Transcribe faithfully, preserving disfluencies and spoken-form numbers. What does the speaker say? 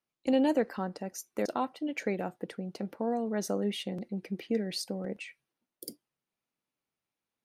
In another context, there is often a trade-off between temporal resolution and computer storage.